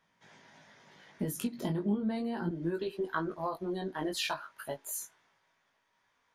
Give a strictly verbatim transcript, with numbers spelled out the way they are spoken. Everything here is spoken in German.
Es gibt eine Unmenge an möglichen Anordnungen eines Schachbretts.